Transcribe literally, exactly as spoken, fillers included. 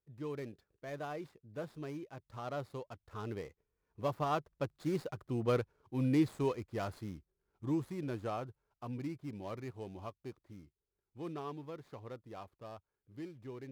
Durant پیدائش دس مئی اٹھارہ سو اٹھانوے، وفات پچیس اکتوبر انیس سو اکیاسی، روسی نژاد امریکی مورخ و محقق تھی۔ وہ نامور شہرت یافتہ ول ڈیورنٹ